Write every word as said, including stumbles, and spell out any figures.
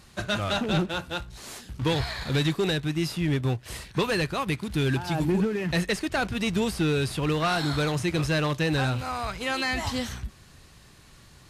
Bon, bah du coup on est un peu déçus, mais bon. Bon bah d'accord, bah écoute, euh, le petit ah, Gougou. Est-ce que t'as un peu des doses euh, sur Laura à nous balancer comme ça à l'antenne? Ah non, il en a un pire.